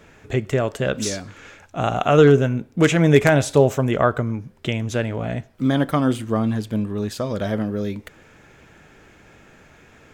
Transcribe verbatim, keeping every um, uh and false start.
pigtail tips. Yeah. Uh, other than, which I mean, they kind of stole from the Arkham games anyway. Amanda Connor's run has been really solid. I haven't really